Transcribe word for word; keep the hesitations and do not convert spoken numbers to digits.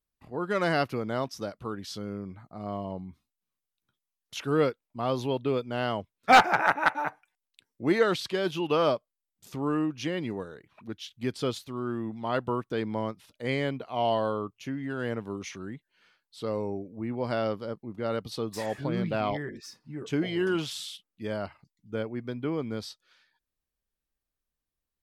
we're going to have to announce that pretty soon. Um, screw it. Might as well do it now. We are scheduled up through January, which gets us through my birthday month and our two year anniversary. So we will have, we've got episodes all two planned years. out. You're two old. years. Yeah. That we've been doing this.